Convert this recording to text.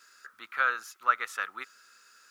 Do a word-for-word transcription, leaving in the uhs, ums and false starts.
because, like I said, we